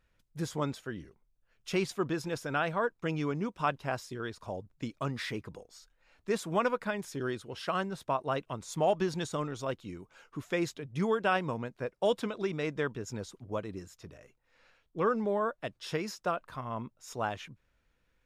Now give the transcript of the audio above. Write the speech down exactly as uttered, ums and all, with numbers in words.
This one's for you. Chase for Business and iHeart bring you a new podcast series called The Unshakables. This one-of-a-kind series will shine the spotlight on small business owners like you who faced a do-or-die moment that ultimately made their business what it is today. Learn more at chase.com slash